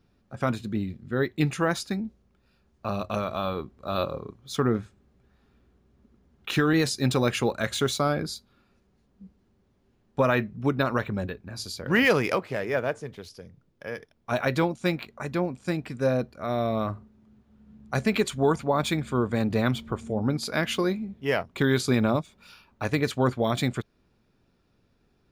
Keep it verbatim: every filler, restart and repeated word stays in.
I found it to be very interesting, uh, a, a, a sort of curious intellectual exercise, but I would not recommend it necessarily. Really? Okay, yeah, that's interesting. Uh, I, I don't think I don't think that uh, I think it's worth watching for Van Damme's performance. Actually, yeah. Curiously enough, I think it's worth watching for